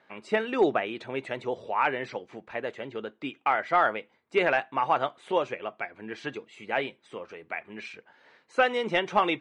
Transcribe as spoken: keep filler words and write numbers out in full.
两千六百亿，成为全球华人首富，排在全球的第二十二位。接下来马化腾缩水了百分之十九，许家印缩水百分之十。三年前创立